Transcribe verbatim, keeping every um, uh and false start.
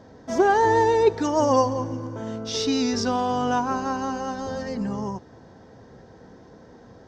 They go, she's all I